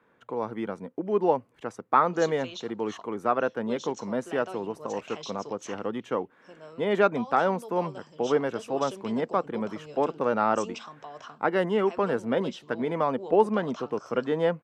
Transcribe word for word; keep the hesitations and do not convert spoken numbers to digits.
V školách výrazne ubudlo. V čase pandémie, kedy boli školy zavreté niekoľko mesiacov, zostalo všetko na pleciach rodičov. Nie je žiadnym tajomstvom, ak povieme, že Slovensko nepatrí medzi športové národy. Ak aj nie úplne zmeniť, tak minimálne pozmeniť toto tvrdenie